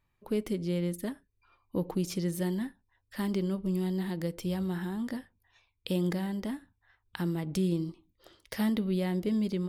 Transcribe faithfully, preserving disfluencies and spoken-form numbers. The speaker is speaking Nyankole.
kwetegyereza okwikirizana kandi n'obunywani ahagati y'amahanga, enganda, amadiini kandi buyambe emirimo